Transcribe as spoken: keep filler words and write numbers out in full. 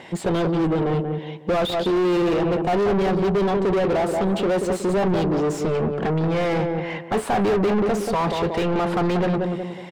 isso na vida, né? Eu acho que a metade da minha vida não teria graça se não tivesse esses amigos, assim, pra mim é... Mas sabe, eu dei muita sorte, eu tenho uma família